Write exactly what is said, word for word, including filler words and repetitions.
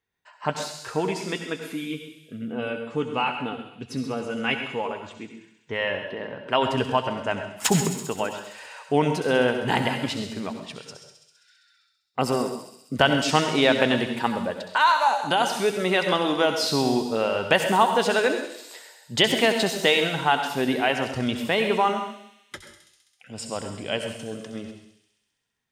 hat Cody Smith McPhee äh, Kurt Wagner bzw. Nightcrawler gespielt. Der, der blaue Teleporter mit seinem Fump-Geräusch. Und äh, nein, der hat mich in dem Film auch nicht überzeugt. Also dann schon eher Benedict Cumberbatch. Aber das führt mich erstmal rüber zu äh, besten Hauptdarstellerin. Jessica Chastain hat für The Eyes of Tammy Faye gewonnen. Was war denn The Eyes of Tammy?